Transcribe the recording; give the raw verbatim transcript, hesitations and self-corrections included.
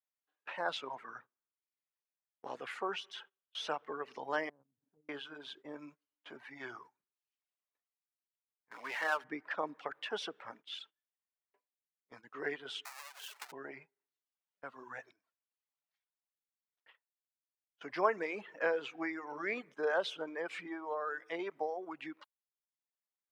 Passover, while the first supper of the Lamb gazes into view. And we have become participants in the greatest story ever written. So join me as we read this, and if you are able, would you